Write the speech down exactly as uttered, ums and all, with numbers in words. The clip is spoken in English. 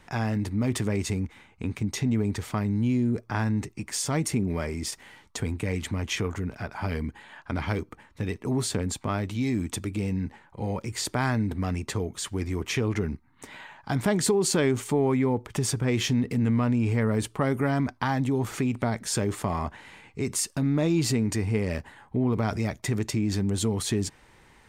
and motivating in continuing to find new and exciting ways to engage my children at home. And I hope that it also inspired you to begin or expand Money Talks with your children. And thanks also for your participation in the Money Heroes program and your feedback so far. It's amazing to hear all about the activities and resources